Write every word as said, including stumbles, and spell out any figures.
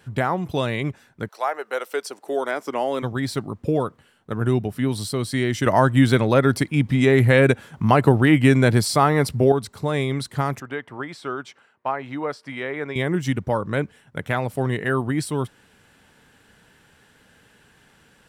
downplaying the climate benefits of corn ethanol in a recent report. The Renewable Fuels Association argues in a letter to E P A head Michael Regan that his science board's claims contradict research by U S D A and the Energy Department. The California Air Resource